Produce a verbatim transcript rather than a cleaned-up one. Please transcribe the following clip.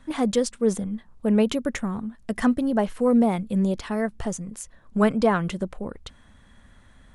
The sun had just risen when Maitre Bertram, accompanied by four men in the attire of peasants, went down to the port.